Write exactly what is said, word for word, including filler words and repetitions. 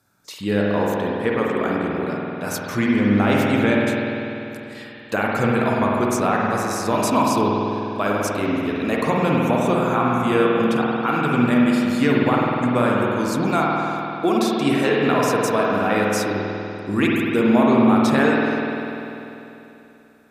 hier auf den Pay-Per-View eingehen oder das Premium Live Event. Da können wir auch mal kurz sagen, was es sonst noch so bei uns geben wird. In der kommenden Woche haben wir unter anderem nämlich Year One über Yokozuna und die Helden aus der zweiten Reihe zu Rick the Model Martel.